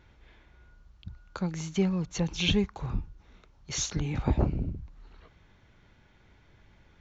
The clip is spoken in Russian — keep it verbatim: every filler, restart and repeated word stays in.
как сделать аджику из сливы